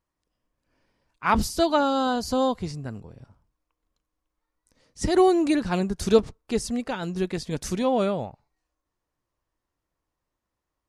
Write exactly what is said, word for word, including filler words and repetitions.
앞서가서 계신다는 거예요. 새로운 길을 가는데 두렵겠습니까? 안 두렵겠습니까? 두려워요.